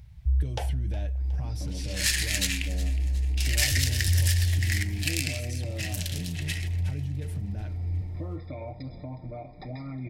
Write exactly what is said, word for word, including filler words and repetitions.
go through that process of, well, how did you get from that? First off, let's talk about why